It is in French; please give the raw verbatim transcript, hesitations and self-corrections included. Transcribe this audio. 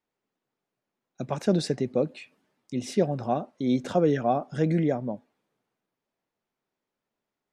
À partir de cette époque, il s'y rendra et y travaillera régulièrement.